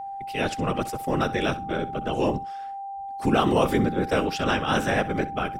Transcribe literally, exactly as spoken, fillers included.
קריית שמונה בצפון עד אילת בדרום, כולם אוהבים את בית"ר ירושלים, אז היה באמת בהגדרה.